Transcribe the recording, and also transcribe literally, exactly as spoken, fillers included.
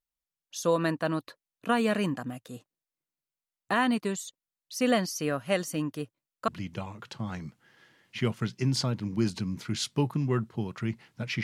Suomentanut Raija Rintamäki. Äänitys Silensio Helsinki. Dark time. She offers insight and wisdom through spoken word poetry that she